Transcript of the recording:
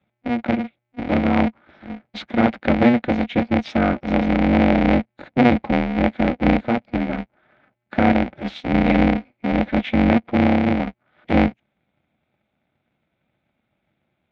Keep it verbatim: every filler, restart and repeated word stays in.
kar dodal. Skratka, velika začetnica zaznamuje nek unikum, nekaj unikatnega, kar je na nek način neponovljivo. In